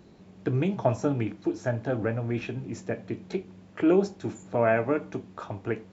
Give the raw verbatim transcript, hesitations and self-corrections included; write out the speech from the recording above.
The main concern with food centre renovation is that they take close to forever to complete.